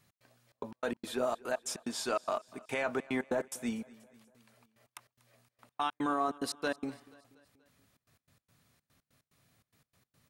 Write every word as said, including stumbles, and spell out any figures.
buddies up. That's his, uh, the cabin here. That's the timer on this thing.